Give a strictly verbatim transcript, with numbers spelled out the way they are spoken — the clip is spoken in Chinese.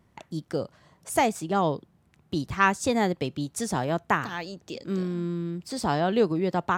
一个 size 要比他现在的 baby 至少要大大一点的，嗯，至少要六个月到八